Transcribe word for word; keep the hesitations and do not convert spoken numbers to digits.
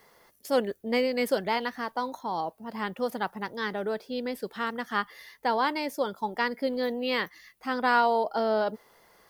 ส่วนในในส่วนแรกนะคะต้องขอประทานโทษสำหรับพนักงานเราด้วยที่ไม่สุภาพนะคะแต่ว่าในส่วนของการคืนเงินเนี่ยทางเราเอ่อ